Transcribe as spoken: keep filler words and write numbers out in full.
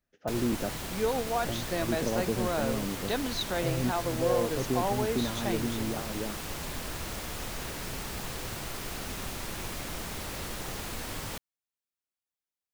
fallita. You'll watch them as they grow, demonstrating how the world is always changing.